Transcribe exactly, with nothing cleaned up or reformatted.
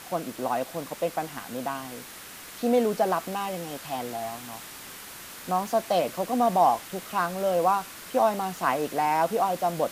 คนอีกร้อยคนเขาเป็นปัญหาไม่ได้ที่ไม่รู้จะรับหน้ายังไงแทนแล้วเนาะน้องสเตจเขาก็มาบอกทุกครั้งเลยว่าพี่ออยมาสายอีกแล้วพี่ออยจำบท